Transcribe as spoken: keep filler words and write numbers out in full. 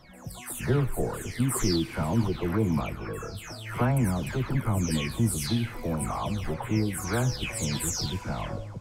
Therefore, if you create sounds with the wing modulator, trying out different combinations of these four knobs will create drastic changes to the sound.